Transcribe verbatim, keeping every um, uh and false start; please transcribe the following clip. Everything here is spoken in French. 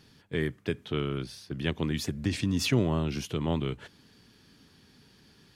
Et peut-être euh, c'est bien qu'on ait eu cette définition, hein, justement, de...